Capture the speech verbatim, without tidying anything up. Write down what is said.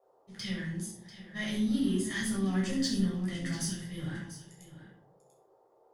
Terns, but Aedes has a larger genome than Drosophila.